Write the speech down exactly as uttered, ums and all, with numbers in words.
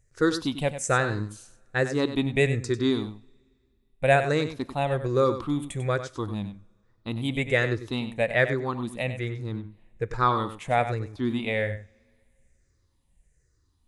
First he kept silence, as he had been bidden to do. But at length the clamor below proved too much for him, and he began to think that everyone was envying him the power of traveling through the air.